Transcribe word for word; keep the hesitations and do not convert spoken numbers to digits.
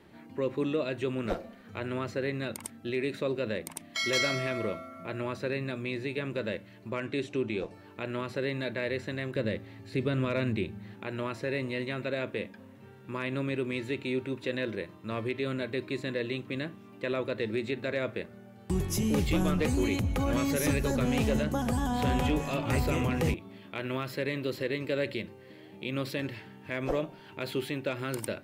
प्रफुल्ल और जमुना और नवा सेरेन लिरिक्स ऑल कदाय लेदाम हेम्ब्रम और नवा सेरेन म्यूजिक एम कदाय बांटी स्टूडियो और नवा सेरेन डायरेक्शन एम कदाय शिवन मारांडी और नवा सेरेन नेल जाम दारे आपे माइनो मेरू म्यूजिक यूट्यूब चैनल रे नवा वीडियो ना डिस्क्रिप्शन रे लिंक मिना चलाव काते विजिट दारे आपे ऊंची बांधे कुड़ी नवा सेरेन रे को कमी कदा संजू और आशा मांडी और नवा सेरेन दो सेरेन कदा किन इनोसेंट हेम्ब्रम और सुसिंता हांसदा